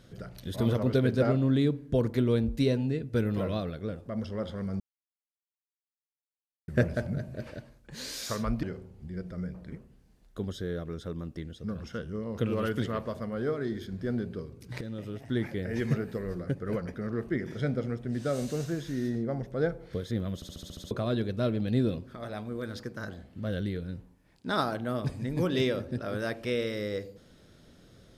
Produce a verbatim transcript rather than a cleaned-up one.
Estamos a punto de meterlo en un lío porque lo entiende, pero no claro. lo habla, claro. Vamos a hablar salmantillo. Salmantillo, directamente. ¿Cómo se habla el salmantino? No lo sé, yo que a veces a la Plaza Mayor y se entiende todo. Que nos lo explique. Ahí hemos de todos los lados, pero bueno, que nos lo explique. Presentas a nuestro invitado entonces y vamos para allá. Pues sí, vamos. Caballo, ¿qué tal? Bienvenido. Hola, muy buenas, ¿qué tal? Vaya lío, ¿eh? No, no, ningún lío. La verdad que